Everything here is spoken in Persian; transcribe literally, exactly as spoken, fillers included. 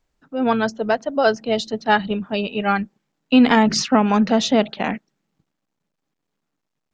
به مناسبت بازگشت تحریم‌های ایران این عکس را منتشر کرد.